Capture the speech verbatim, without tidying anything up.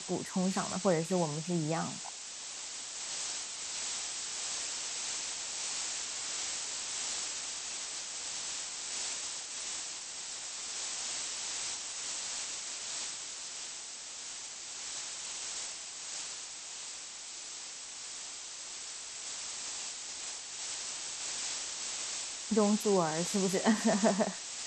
补充上的，或者是我们是一样的？容祖儿是不是？